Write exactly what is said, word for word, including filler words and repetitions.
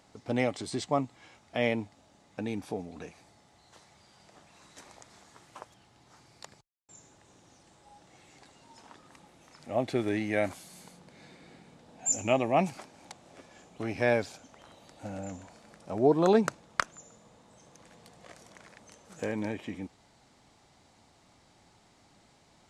pronounce as this one, and an informal deck. On to the uh, another run. We have uh, a water lily, and as you can